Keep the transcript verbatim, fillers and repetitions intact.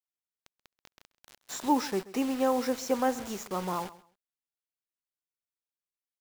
Слушай, ты меня уже все мозги сломал.